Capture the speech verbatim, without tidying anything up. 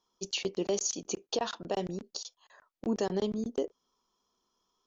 constitué de l'acide carbamique ou d'un amide.